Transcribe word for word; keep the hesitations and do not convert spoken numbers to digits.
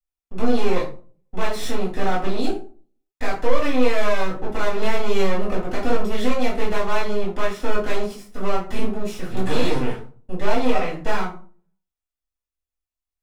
были большие корабли, которые управляли, ну, как бы, которым движение придавали большое количество гребущих людей. Галеры. Галеры, да.